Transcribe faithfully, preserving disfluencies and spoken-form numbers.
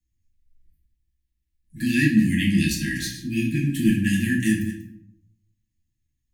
Good morning, listeners. Welcome to another episode.